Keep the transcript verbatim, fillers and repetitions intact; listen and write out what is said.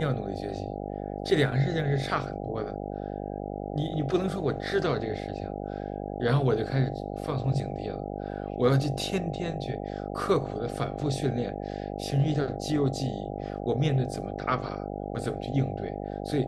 要努力学习，这两个事情是差很多的。你你不能说我知道这个事情，然后我就开始放松警惕了。我要去天天去刻苦的反复训练，形成一条肌肉记忆。我面对怎么打法，我怎么去应对。所以